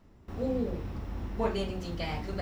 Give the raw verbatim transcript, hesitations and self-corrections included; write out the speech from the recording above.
อู้บทเรียนจริงๆแกคือ